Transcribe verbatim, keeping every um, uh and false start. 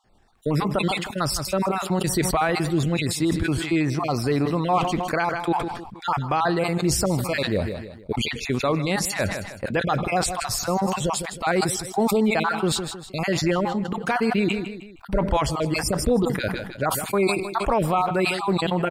conjuntamente com as câmaras municipais dos municípios de Juazeiro do Norte, Crato, Barbalha e Missão Velha. O objetivo da audiência é debater a situação dos hospitais conveniados na região do Cariri. A proposta da audiência pública já foi aprovada em reunião da